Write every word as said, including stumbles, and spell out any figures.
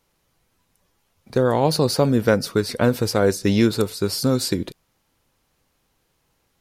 There are also some events which emphasize the use of the snowsuit.